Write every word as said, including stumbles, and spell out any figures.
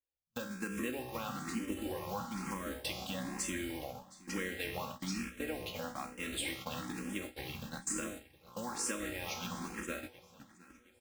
the, the middle ground of people who are working hard to get to where they want to be. They don't care about industry plans. They don't, you don't believe in that stuff. Or selling it, you know, because that